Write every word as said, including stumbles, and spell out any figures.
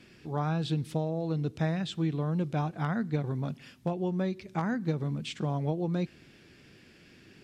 rise and fall in the past, we learn about our government, what will make our government strong, what will make